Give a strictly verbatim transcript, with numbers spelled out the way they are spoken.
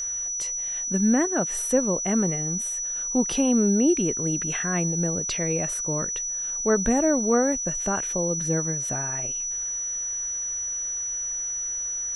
The men of civil eminence, who came immediately behind the military escort, were better worth a thoughtful observer's eye.